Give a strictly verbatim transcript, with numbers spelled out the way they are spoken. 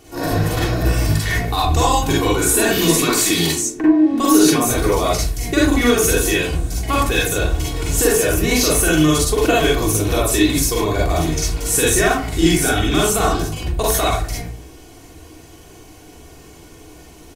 A to typowy Sentus Maximus. Po co się masakrować? Ja kupiłem sesję. W aptece. Sesja zmniejsza senność, poprawia koncentrację i wspomaga pamięć. Sesja i egzamin masz zdany. O tak.